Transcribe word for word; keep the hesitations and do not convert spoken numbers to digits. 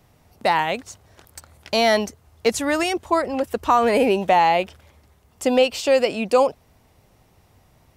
bagged. And it's really important with the pollinating bag to make sure that you don't